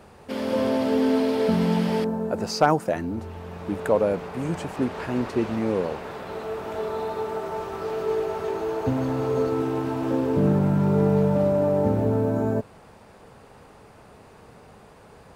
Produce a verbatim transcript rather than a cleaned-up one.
At the south end, we've got a beautifully painted mural.